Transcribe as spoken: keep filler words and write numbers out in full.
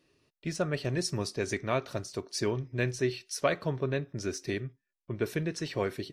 Dieser Mechanismus der Signaltransduktion nennt sich Zwei-Komponenten-System und befindet sich häufig